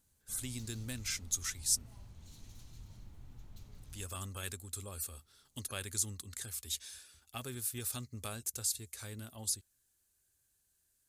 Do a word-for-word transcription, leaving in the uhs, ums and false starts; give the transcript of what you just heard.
fliehenden Menschen zu schießen. Wir waren beide gute Läufer und beide gesund und kräftig, aber wir fanden bald, dass wir keine Aussicht